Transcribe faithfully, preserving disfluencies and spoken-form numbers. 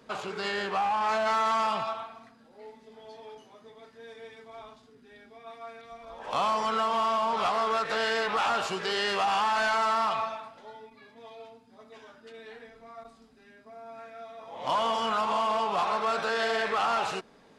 वासुदेवाय ओम नमो भगवते वासुदेवाय ओम नमो भगवते वासुदेवाय